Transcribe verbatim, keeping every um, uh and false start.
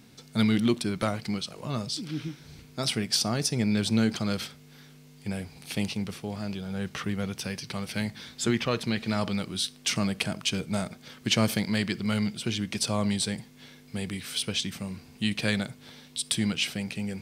And then we looked at it back and we was like, wow, that's, mm-hmm. that's really exciting. And there's no kind of, you know, thinking beforehand, you know, no premeditated kind of thing. So we tried to make an album that was trying to capture that, which I think maybe at the moment, especially with guitar music, maybe especially from U K, and it's too much thinking and